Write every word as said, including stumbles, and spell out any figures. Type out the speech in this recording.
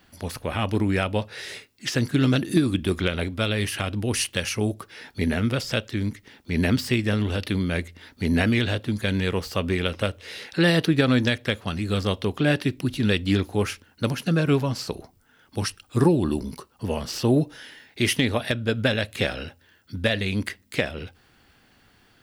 Moszkva háborújába, hiszen különben ők döglenek bele, és hát bocs tesók, mi nem veszhetünk, mi nem szégyenülhetünk meg, mi nem élhetünk ennél rosszabb életet. Lehet ugyan, hogy nektek van igazatok, lehet, hogy Putyin egy gyilkos, de most nem erről van szó. Most rólunk van szó, és néha ebbe bele kell, belénk kell.